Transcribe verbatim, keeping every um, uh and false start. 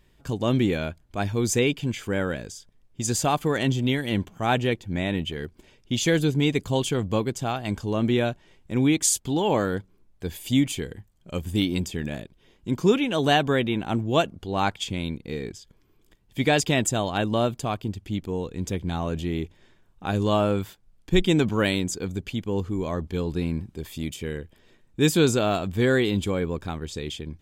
Columbia by Jose Contreras. He's a software engineer and project manager. He shares with me the culture of Bogota and Colombia, and we explore the future of the internet, including elaborating on what blockchain is. If you guys can't tell, I love talking to people in technology. I love picking the brains of the people who are building the future. This was a very enjoyable conversation.